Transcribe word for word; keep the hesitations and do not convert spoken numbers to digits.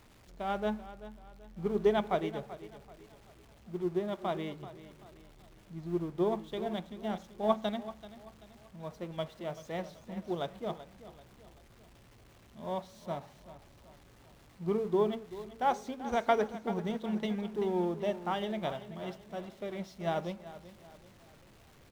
escada, grudei na parede, ó. Grudei na parede, desgrudou, chegando aqui tem as portas, né? Não consegue mais ter acesso, vamos pular aqui, ó. Nossa, grudou, né? Tá simples a casa aqui por dentro, não tem muito detalhe, né, cara? Mas tá diferenciado, hein?